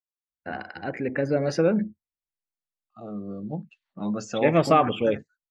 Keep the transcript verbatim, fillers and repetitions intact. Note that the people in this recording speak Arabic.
أ قتل كذا مثلًا؟ آآ ممكن، آه بس هو في شايفها كل صعبة الأحوال شوية.